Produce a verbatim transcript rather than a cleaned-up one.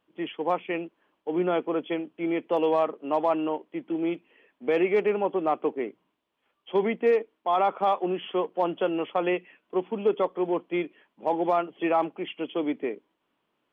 শোভা সেন অভিনয় করেছেন টিনের তলোয়ার, নবান্ন, তিতুমির, ব্যারিগেডের মতো নাটকে। ছবিতে পা রাখা উনিশশো পঞ্চান্ন সালে প্রফুল্ল চক্রবর্তীর ভগবান শ্রীরামকৃষ্ণ ছবিতে।